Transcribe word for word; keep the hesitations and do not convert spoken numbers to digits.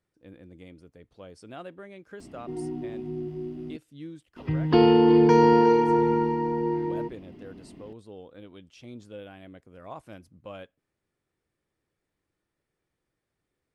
in, in the games that they play. So now they bring in Kristaps, and if used correctly, it's a weapon at their disposal, and it would change the dynamic of their offense. But